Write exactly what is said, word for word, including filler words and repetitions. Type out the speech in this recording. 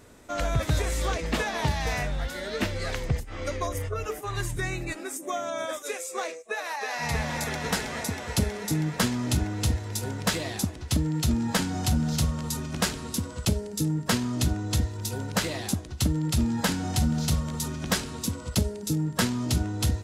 Just like that. The most beautifulest thing in this world. Just like that. No doubt. No doubt.